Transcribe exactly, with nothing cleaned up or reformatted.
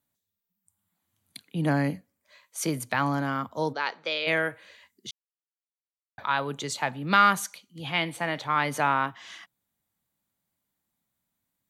you know, SIDS, Ballina, all that there. I would just have your mask, your hand sanitizer,